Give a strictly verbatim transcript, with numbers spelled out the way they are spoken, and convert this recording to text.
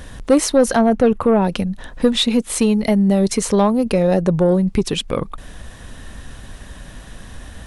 This was Anatol Kuragin, whom she had seen and noticed long ago at the ball in Petersburg.